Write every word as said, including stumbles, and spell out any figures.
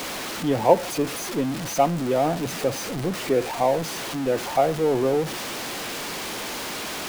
Ihr Hauptsitz in Sambia ist das Woodgate House in der Cairo Road.